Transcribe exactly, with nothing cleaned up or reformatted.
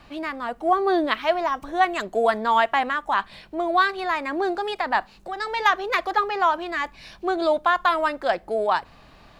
ไม่นานน้อยกูว่ามึงอ่ะให้เวลาเพื่อนอย่างกูน้อยไปมากกว่ามึงว่างทีไรนะมึงก็มีแต่แบบกูต้องไปรอพี่นัทกูต้องไปรอพี่นัทมึงรู้ป่ะตอนวันเกิดกูอ่ะ